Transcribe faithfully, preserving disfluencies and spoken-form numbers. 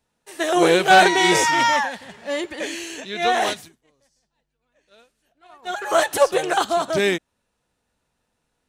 Wherever he is, you yes. don't want to. No. Don't want to belong. Today,